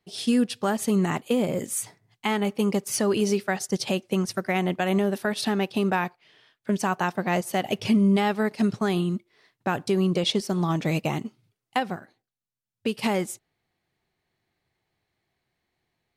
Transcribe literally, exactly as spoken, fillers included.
huge blessing that is. And I think it's so easy for us to take things for granted. But I know the first time I came back from South Africa, I said, I can never complain about doing dishes and laundry again, ever. Because